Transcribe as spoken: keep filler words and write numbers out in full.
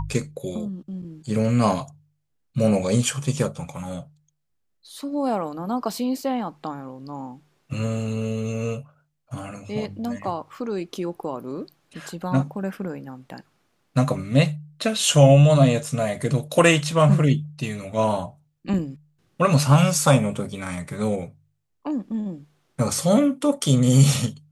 結構うんうん。いろんなものが印象的やったんかな。そうやろうな。なんか新鮮やったんやろうな。うーん。なるほどえ、なんね。か古い記憶ある？一番な、これ古いなみたいな。なんかめっちゃしょうもないやつなんやけど、これ一番うん。古いっていうのが、うん。俺もさんさいの時なんやけど、うんうん。なんかその時に